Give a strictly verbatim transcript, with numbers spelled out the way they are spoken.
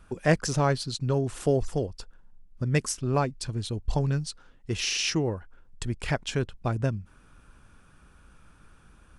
who exercises no forethought, but makes light of his opponents, is sure to be captured by them.